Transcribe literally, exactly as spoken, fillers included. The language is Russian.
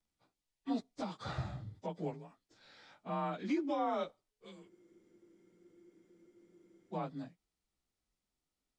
ну так, попорло. А, либо... Ладно.